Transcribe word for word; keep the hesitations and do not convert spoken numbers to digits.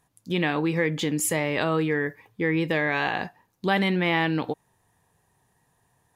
you know, we heard Jim say, oh, you're you're either a Lenin man or